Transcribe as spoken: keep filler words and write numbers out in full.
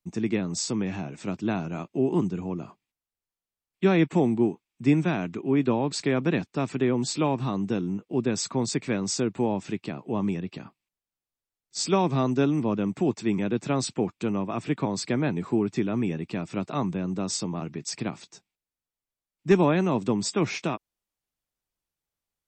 intelligens som är här för att lära och underhålla. Jag är Pongo, din värd, och idag ska jag berätta för dig om slavhandeln och dess konsekvenser på Afrika och Amerika. Slavhandeln var den påtvingade transporten av afrikanska människor till Amerika för att användas som arbetskraft. Det var en av de största